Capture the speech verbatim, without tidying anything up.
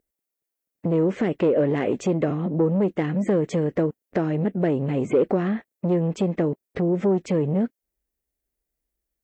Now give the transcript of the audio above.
Nếu phải kể ở lại trên đó bốn mươi tám giờ chờ tàu, toi mất bảy ngày dễ quá, nhưng trên tàu, thú vui trời nước.